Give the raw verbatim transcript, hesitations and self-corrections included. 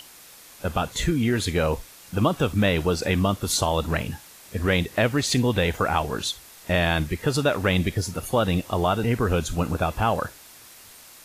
about two years ago, the month of May was a month of solid rain. It rained every single day for hours. And because of that rain, because of the flooding, a lot of neighborhoods went without power.